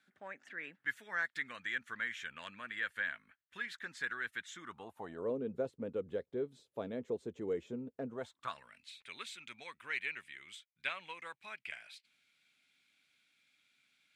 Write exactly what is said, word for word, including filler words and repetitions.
point three. Before acting on the information on Money F M, please consider if it's suitable for your own investment objectives, financial situation, and risk tolerance. To listen to more great interviews, download our podcast.